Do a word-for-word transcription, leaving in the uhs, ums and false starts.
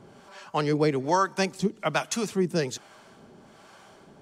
On your way to work, think about two or three things.